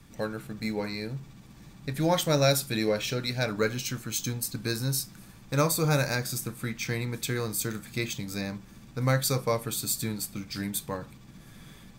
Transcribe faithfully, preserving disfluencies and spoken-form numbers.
partner for B Y U. If you watched my last video, I showed you how to register for Students to Business and also how to access the free training material and certification exam that Microsoft offers to students through DreamSpark.